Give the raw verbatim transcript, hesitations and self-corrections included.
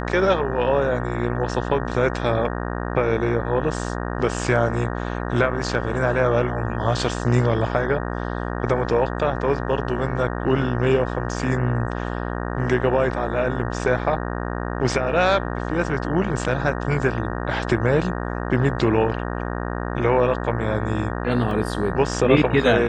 كده هو اه يعني المواصفات بتاعتها خيالية خالص، بس يعني اللعبة دي شغالين عليها بقالهم عشر سنين ولا حاجة، وده متوقع هتعوز برضو منك قول مية وخمسين جيجا بايت على الأقل مساحة. وسعرها في ناس بتقول إن سعرها هتنزل احتمال بمية دولار، اللي هو رقم يعني. يا نهار اسود، بص ليه رقم كده؟ خيالي.